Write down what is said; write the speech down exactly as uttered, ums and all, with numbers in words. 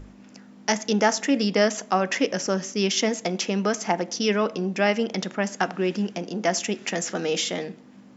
As industry leaders our trade associations and chambers have a key role in driving enterprise upgrading and industry transformation